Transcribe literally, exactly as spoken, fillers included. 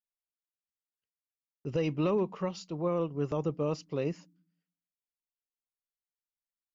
They blow across the world with other birthplace.